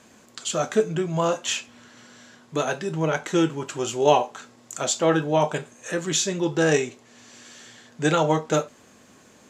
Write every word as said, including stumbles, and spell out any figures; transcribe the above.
So I couldn't do much, but I did what I could, which was walk. I started walking every single day. Then I worked up